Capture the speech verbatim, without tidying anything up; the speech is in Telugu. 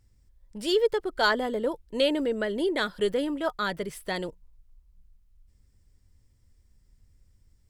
జీవితపు కాలాలలో నేను మిమ్మల్ని నా హృదయంలో ఆదరిస్తాను.